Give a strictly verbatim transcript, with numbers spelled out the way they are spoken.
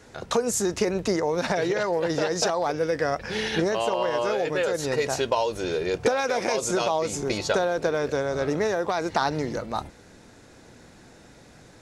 吞食天地，我们因为我们以前喜欢玩的那个里面座位，这是我们这个年代可以吃包子的，对对对，可以吃包子，对对对对对对对，里面有一关还是打女人嘛。